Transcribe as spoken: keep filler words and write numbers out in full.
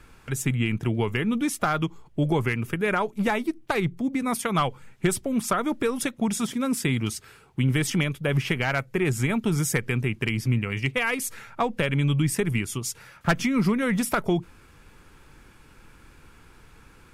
Parceria entre o governo do estado, o governo federal e a Itaipu Binacional, responsável pelos recursos financeiros. O investimento deve chegar a trezentos e setenta e três milhões de reais ao término dos serviços. Ratinho Júnior destacou